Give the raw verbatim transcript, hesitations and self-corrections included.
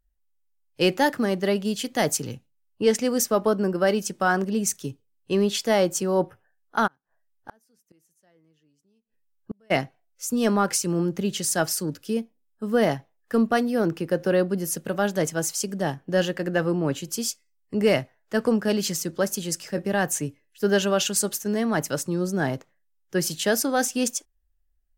Итак, мои дорогие читатели, если вы свободно говорите по-английски и мечтаете об а. отсутствии социальной жизни, б. сне максимум три часа в сутки, в. компаньонке, которая будет сопровождать вас всегда, даже когда вы мочитесь, г. таком количестве пластических операций, что даже ваша собственная мать вас не узнает, то сейчас у вас есть